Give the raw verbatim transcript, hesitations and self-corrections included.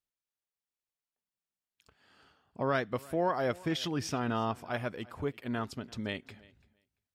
All right, before I officially sign off, I have a quick announcement to make.